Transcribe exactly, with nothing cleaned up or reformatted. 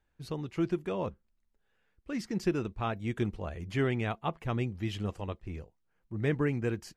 on the truth of God. Please consider the part you can play during our upcoming Visionathon appeal, remembering that it's